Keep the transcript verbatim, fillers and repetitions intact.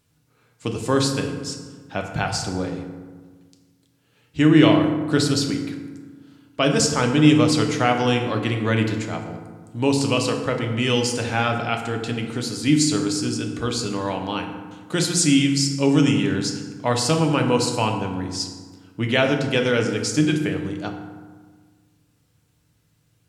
for the first things have passed away. Here we are, Christmas week. By this time, many of us are traveling or getting ready to travel. Most of us are prepping meals to have after attending Christmas Eve services in person or online. Christmas Eves, over the years, are some of my most fond memories. We gather together as an extended family.